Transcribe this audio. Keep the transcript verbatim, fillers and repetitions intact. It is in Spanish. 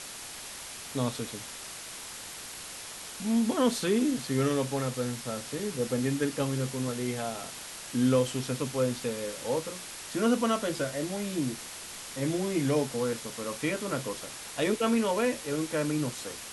No, sí, sí. Mm, Bueno, sí, si uno lo pone a pensar, sí, dependiendo del camino que uno elija, los sucesos pueden ser otros. Si uno se pone a pensar, es muy, es muy loco eso, pero fíjate una cosa, hay un camino B y hay un camino C.